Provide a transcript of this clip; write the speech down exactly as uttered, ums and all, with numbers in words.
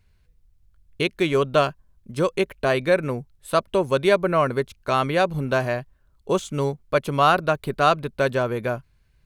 ਇੱਕ ਯੋਧਾ ਜੋ ਇੱਕ ਟਾਈਗਰ ਨੂੰ ਸਭ ਤੋਂ ਵਧੀਆ ਬਣਾਉਣ ਵਿੱਚ ਕਾਮਯਾਬ ਹੁੰਦਾ ਹੈ, ਉਸ ਨੂੰ ਪਚਮਾਰ ਦਾ ਖਿਤਾਬ ਦਿੱਤਾ ਜਾਵੇਗਾ।